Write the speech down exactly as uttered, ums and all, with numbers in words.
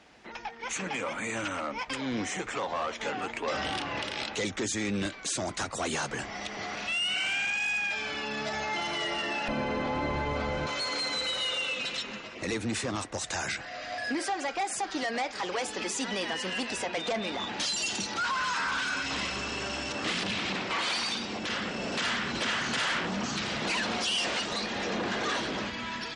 Ce n'est rien. Mmh, c'est Clorage, calme-toi. Quelques-unes sont incroyables. Elle est venue faire un reportage. Nous sommes à quinze cents kilomètres à l'ouest de Sydney, dans une ville qui s'appelle Gamula.